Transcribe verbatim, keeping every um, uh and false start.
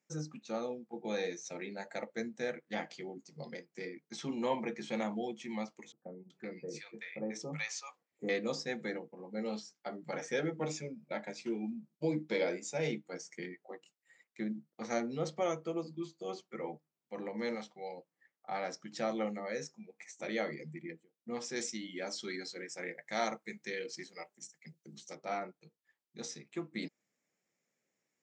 ¿Has escuchado un poco de Sabrina Carpenter? Ya que últimamente es un nombre que suena mucho y más por su canción de Canción de Espresso, Espresso. que no sé, pero por lo menos a mi parecer me parece una canción muy pegadiza y pues que, cualqui- que, o sea, no es para todos los gustos, pero por lo menos como al escucharla una vez, como que estaría bien, diría yo. No sé si has oído sobre Sabrina Carpenter o si es un artista que no te gusta tanto. No sé, ¿qué opinas?